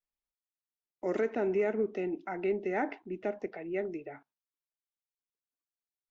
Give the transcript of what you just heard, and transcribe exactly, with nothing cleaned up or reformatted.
Horretan diharduten agenteak bitartekariak dira.